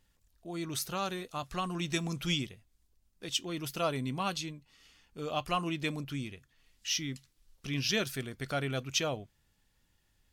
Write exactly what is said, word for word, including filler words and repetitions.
o ilustrare a planului de mântuire. Deci o ilustrare în imagini a planului de mântuire. Și prin jertfele pe care le aduceau